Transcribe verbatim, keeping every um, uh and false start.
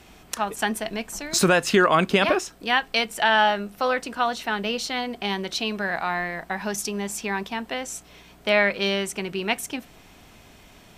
called Sunset Mixer. So that's here on campus? Yep, yep. It's um, Fullerton College Foundation and the Chamber are, are hosting this here on campus. There is going to be Mexican